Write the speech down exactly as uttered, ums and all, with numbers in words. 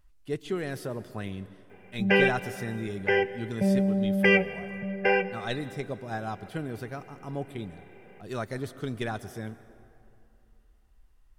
Get your ass out of plane and get out to San Diego. You're going to sit with me for a while. Now, I didn't take up that opportunity. I was like, I- I'm okay now. Like, I just couldn't get out to San